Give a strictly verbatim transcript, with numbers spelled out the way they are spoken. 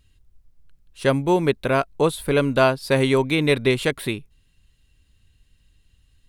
ਸ਼ੰਭੂ ਮਿਤ੍ਰਾ ਉਸ ਫਿਲਮ ਦਾ ਸਹਿਯੋਗੀ ਨਿਰਦੇਸ਼ਕ ਸੀ.